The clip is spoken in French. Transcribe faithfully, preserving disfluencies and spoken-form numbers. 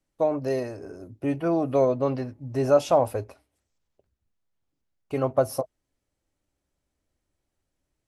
Dans des, plutôt dans, dans des, des achats en fait, qui n'ont pas de sens.